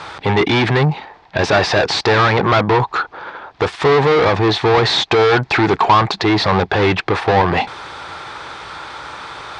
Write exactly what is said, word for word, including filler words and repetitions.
In the evening, as I sat staring at my book, the fervor of his voice stirred through the quantities on the page before me.